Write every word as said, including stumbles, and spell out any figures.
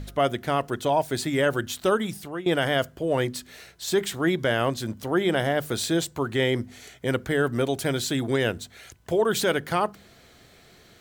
By the conference office, he averaged thirty-three and a half points, six rebounds, and three and a half assists per game in a pair of Middle Tennessee wins. Porter set a comp.